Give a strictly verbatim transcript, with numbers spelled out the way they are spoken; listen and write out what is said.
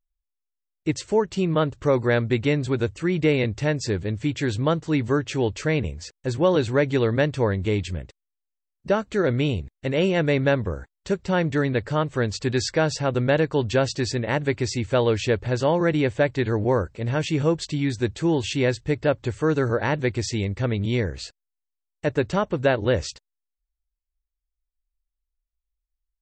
Its fourteen-month program begins with a three-day intensive and features monthly virtual trainings, as well as regular mentor engagement. Doctor Amin, an A M A member, took time during the conference to discuss how the Medical Justice and Advocacy Fellowship has already affected her work and how she hopes to use the tools she has picked up to further her advocacy in coming years. At the top of that list,